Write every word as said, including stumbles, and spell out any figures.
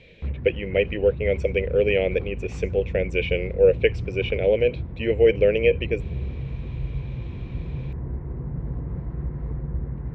but you might be working on something early on that needs a simple transition or a fixed position element, do you avoid learning it because